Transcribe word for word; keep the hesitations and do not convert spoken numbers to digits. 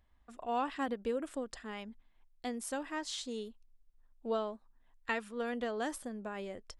We've all had a beautiful time, and so has she. Well, I've learned a lesson by it.